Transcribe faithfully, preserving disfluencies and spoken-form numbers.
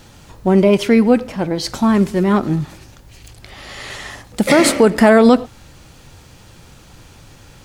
One day, three woodcutters climbed the mountain. The first woodcutter looked